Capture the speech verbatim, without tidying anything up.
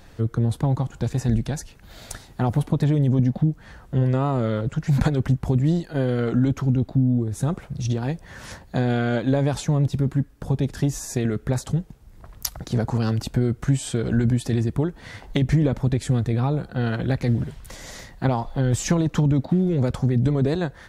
ne commence pas encore tout à fait celle du casque. Alors pour se protéger au niveau du cou, on a euh, toute une panoplie de produits, euh, le tour de cou simple, je dirais. Euh, la version un petit peu plus protectrice, c'est le plastron, qui va couvrir un petit peu plus le buste et les épaules. Et puis la protection intégrale, euh, la cagoule. Alors euh, sur les tours de cou, on va trouver deux modèles.